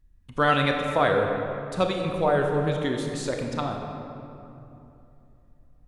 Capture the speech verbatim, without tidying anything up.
Frowning at the fire, Tubby inquired for his goose a second time.